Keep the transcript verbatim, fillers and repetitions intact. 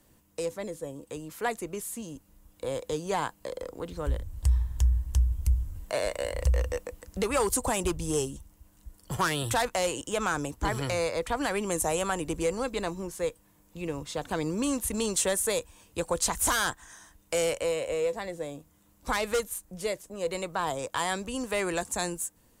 a friend is saying a flight a bit see a yeah what do you call it the way to coin the B A why tribe a yeah mammy private travel arrangements I am money the B A no be na who say you know she had come in mean to me interest say you ko chata eh eh you can say private jet near then buy I am being very reluctant